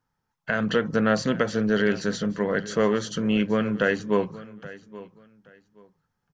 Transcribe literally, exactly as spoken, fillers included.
Amtrak, the national passenger rail system, provides service to Newbern-Duisburg.